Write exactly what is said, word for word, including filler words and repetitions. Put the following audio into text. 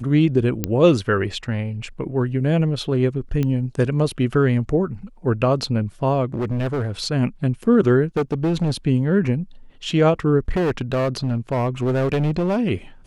agreed that it was very strange, but were unanimously of opinion that it must be very important, or Dodson and Fogg would never have sent, and further, that the business being urgent, she ought to repair to Dodson and Fogg's without any delay.